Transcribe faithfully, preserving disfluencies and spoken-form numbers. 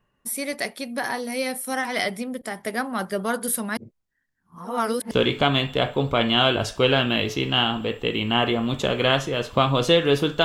سيرة اكيد بقى اللي هي الفرع القديم بتاع التجمع ده برضه سمعته معروف. Históricamente ha acompañado a la Escuela de Medicina Veterinaria. Muchas gracias, Juan José. Resulta